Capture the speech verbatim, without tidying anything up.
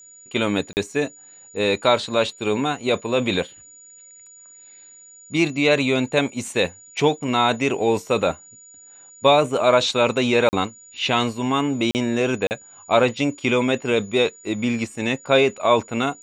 kilometresi e, karşılaştırılma yapılabilir. Bir diğer yöntem ise çok nadir olsa da bazı araçlarda yer alan şanzıman beyinleri de aracın kilometre bilgisini kayıt altına